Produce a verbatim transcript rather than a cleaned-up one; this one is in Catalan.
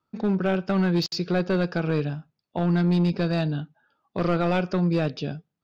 comprar-te una bicicleta de carrera, o una minicadena, o regalar-te un viatge.